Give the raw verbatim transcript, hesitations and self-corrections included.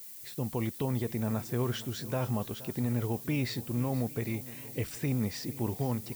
των πολιτών για την αναθεώρηση του συντάγματος και την ενεργοποίηση του νόμου περί ευθύνης υπουργών και